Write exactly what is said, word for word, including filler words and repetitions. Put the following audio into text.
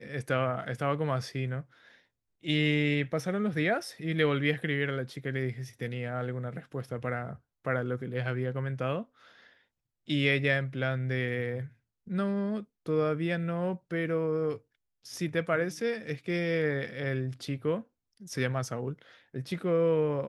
Estaba, estaba como así, ¿no? Y pasaron los días y le volví a escribir a la chica y le dije si tenía alguna respuesta para, para lo que les había comentado. Y ella en plan de, no, todavía no, pero si te parece, es que el chico, se llama Saúl, el chico